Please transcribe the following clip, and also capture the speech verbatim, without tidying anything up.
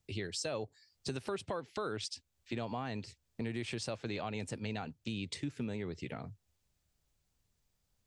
here. So to the first part first, if you don't mind, introduce yourself for the audience that may not be too familiar with you, darling.